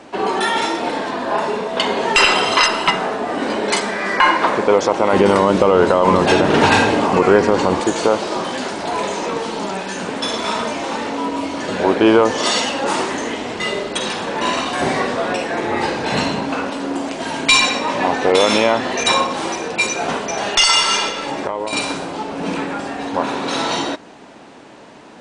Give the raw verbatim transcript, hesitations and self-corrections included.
Que te los hacen aquí en el momento a lo que cada uno quiere. Hamburguesas, salchichas, embutidos. Macedonia. Cava. Bueno.